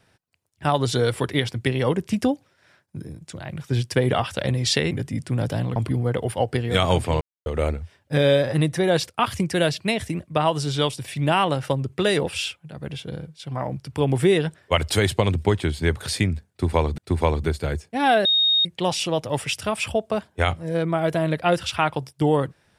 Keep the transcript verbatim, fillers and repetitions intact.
haalden ze voor het eerst een periodetitel. Toen eindigden ze tweede achter N E C. Dat die toen uiteindelijk kampioen werden of al periode. Ja, of al periode. Uh, en in twintig achttien, twintig negentien behaalden ze zelfs de finale van de play-offs. Daar werden ze, zeg maar, om te promoveren. Er waren twee spannende potjes, die heb ik gezien. Toevallig, toevallig destijds. Ja, ik las wat over strafschoppen. Ja. Uh, maar uiteindelijk uitgeschakeld door